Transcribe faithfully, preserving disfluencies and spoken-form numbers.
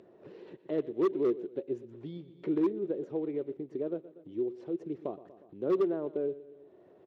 Ed Woodward, that is the glue that is holding everything together. You're totally fucked. No Ronaldo,